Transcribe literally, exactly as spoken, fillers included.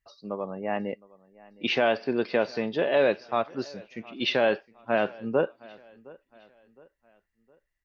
aslında bana. Yani işaretiyle kıyaslayınca evet haklısın. Çünkü işaret hayatında